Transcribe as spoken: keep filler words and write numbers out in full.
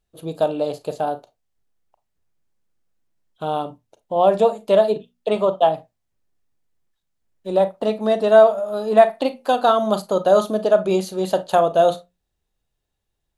कुछ भी कर ले इसके साथ। हाँ। और जो तेरा इलेक्ट्रिक होता है, इलेक्ट्रिक में तेरा, इलेक्ट्रिक का काम मस्त होता है, उसमें तेरा बेस वेस अच्छा होता है उस।